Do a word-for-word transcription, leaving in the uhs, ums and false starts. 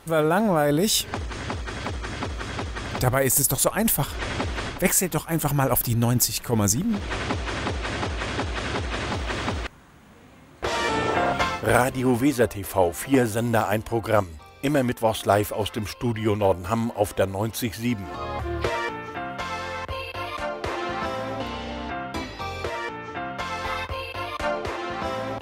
War langweilig. Dabei ist es doch so einfach. Wechselt doch einfach mal auf die neunzig Komma sieben. Radio Weser T V, vier Sender, ein Programm. Immer mittwochs live aus dem Studio Nordenham auf der neunzig Komma sieben.